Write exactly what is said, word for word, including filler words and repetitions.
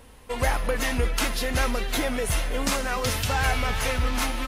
Rapper in the kitchen, I'm a chemist. And when I was five, my favorite movie